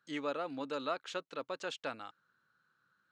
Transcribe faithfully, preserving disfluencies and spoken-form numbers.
ಇವರ ಮೊದಲ ಕ್ಷತ್ರಪ ಚಷ್ಟನ.